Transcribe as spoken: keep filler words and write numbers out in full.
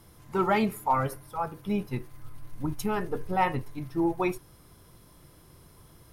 The rainforests are depleted; we turn the planet into a wasteland.